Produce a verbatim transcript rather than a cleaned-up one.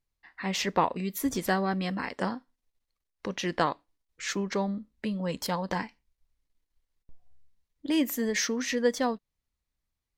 还是宝玉自己在外面买的？不知道，书中并未交代。例子熟识的教